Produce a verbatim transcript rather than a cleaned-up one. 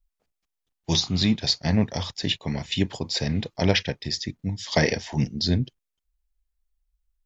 Wussten Sie, dass einundachtzig Komma vier Prozent aller Statistiken frei erfunden sind?